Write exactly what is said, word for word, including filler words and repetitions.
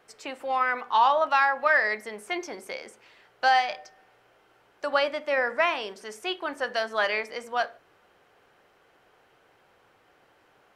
to form all of our words and sentences, but the way that they're arranged, the sequence of those letters is what